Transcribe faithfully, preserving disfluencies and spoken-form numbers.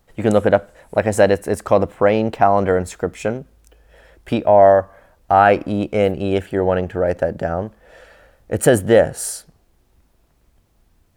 You can look it up. Like I said, it's, it's called the Praying Calendar Inscription. P R I E N E if you're wanting to write that down. It says this: